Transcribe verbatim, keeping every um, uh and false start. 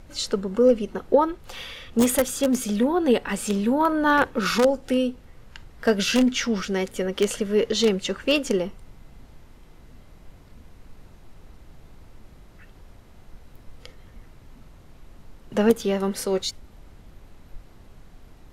чтобы было видно. Он не совсем зеленый, а зелено-желтый, как жемчужный оттенок, если вы жемчуг видели. Давайте я вам сводч